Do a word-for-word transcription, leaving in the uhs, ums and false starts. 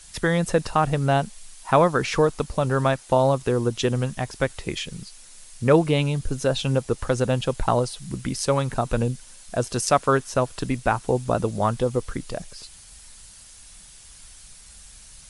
Experience had taught him that, however short the plunder might fall of their legitimate expectations, no gang in possession of the presidential palace would be so incompetent as to suffer itself to be baffled by the want of a pretext.